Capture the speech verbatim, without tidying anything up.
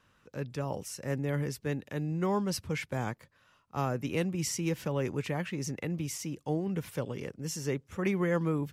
adults, and there has been enormous pushback. Uh, the N B C affiliate, which actually is an N B C-owned affiliate, and this is a pretty rare move,